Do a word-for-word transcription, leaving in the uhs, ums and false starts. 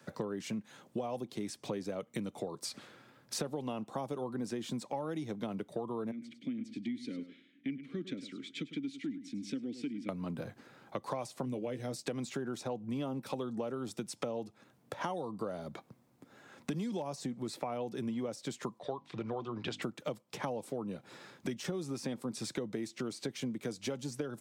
declaration while the case plays out in the courts. Several nonprofit organizations already have gone to court or announced plans to do so, and protesters took to the streets in several cities on Monday. Across from the White House, demonstrators held neon-colored letters that spelled "Power Grab." The new lawsuit was filed in the U S District Court for the Northern District of California. They chose the San Francisco-based jurisdiction because judges there have